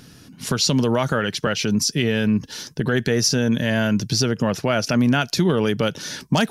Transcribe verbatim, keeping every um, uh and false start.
for some of the rock art expressions in the Great Basin and the Pacific Northwest. I mean, not too early, but Mike